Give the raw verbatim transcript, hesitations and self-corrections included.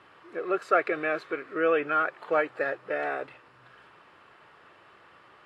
It looks like a mess, but it's really not quite that bad.